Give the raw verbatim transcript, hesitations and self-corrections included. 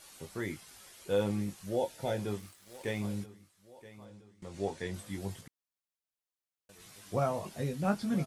for free. Um, what kind of game, what game, what games do you want to be? Well, I, not too many